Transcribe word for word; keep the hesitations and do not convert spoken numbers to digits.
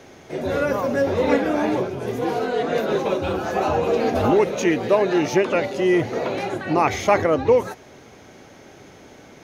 Multidão de gente aqui na chácara do